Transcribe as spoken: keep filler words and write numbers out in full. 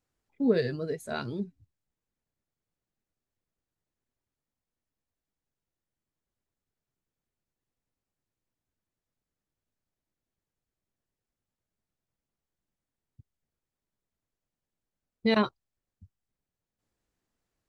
cool, muss ich sagen. Ja,